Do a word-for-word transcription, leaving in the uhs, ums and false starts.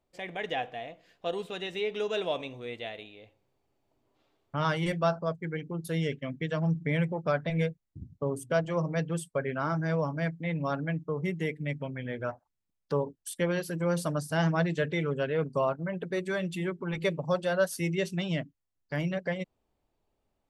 Dioxide बढ़ जाता है और उस वजह से ये ग्लोबल वार्मिंग हुए जा रही है। हाँ, ये बात तो आपकी बिल्कुल सही है, क्योंकि जब हम पेड़ को काटेंगे तो उसका जो हमें दुष्परिणाम है वो हमें अपने इन्वायरमेंट को ही देखने को मिलेगा। तो उसके वजह से जो है समस्याएं हमारी जटिल हो जा रही है, और गवर्नमेंट पे जो है इन चीज़ों को लेके बहुत ज़्यादा सीरियस नहीं है। कहीं ना कहीं